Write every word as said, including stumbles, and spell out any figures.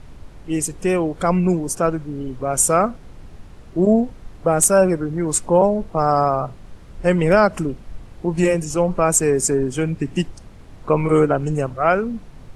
Et c'était au Camp Nou, au stade du Barça, où Barça est revenu au score par un miracle, ou bien disons par ces, ces jeunes pépites comme euh, Lamine Yamal,